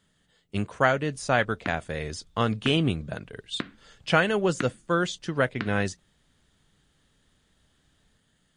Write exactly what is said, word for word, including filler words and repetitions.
In crowded cybercafes, on gaming benders, China was the first to recognize